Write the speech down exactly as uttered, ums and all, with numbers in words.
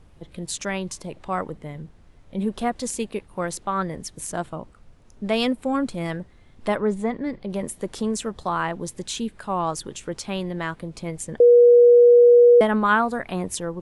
but constrained to take part with them, and who kept a secret correspondence with Suffolk. They informed him that resentment against the king's reply was the chief cause which retained the malcontents, and that a milder answer would